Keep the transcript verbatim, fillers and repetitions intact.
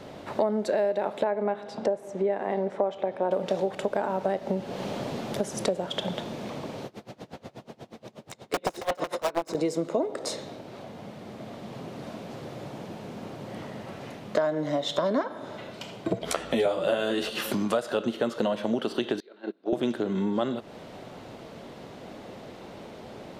Und äh, da auch klar gemacht, dass wir einen Vorschlag gerade unter Hochdruck erarbeiten. Das ist der Sachstand. Gibt es weitere Fragen zu diesem Punkt? Dann Herr Steiner. Ja, äh, ich weiß gerade nicht ganz genau, ich vermute, es richtet sich an Herrn Bowinkel-Mann.